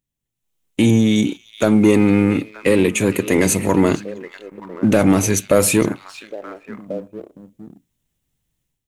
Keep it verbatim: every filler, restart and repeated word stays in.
Y también el hecho de que tenga esa forma da más espacio